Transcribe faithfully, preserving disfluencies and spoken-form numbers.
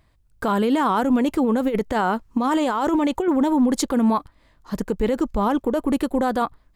காலையில ஆறு மணிக்கு உணவு எடுத்தா மாலை ஆறு மணிக்குள் உணவு முடிச்சுக்கணுமா, அதுக்கு பிறகு பால் கூட குடிக்க கூடாதாம்.